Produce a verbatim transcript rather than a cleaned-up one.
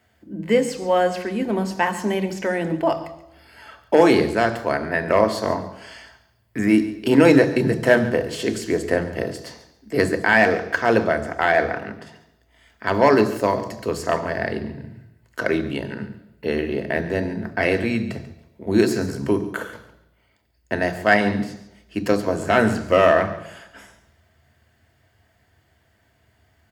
this was, for you, the most fascinating story in the book. Oh, yes, that one. And also, the you know, in the, in the Tempest, Shakespeare's Tempest, there's the island, Caliban's Island. I've always thought it was somewhere in Caribbean area. And then I read Wilson's book, and I find he talks about Zanzibar.